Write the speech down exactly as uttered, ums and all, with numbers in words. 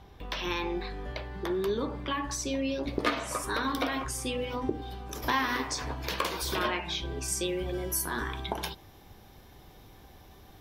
can look like cereal, sound like cereal, but it's not actually cereal inside.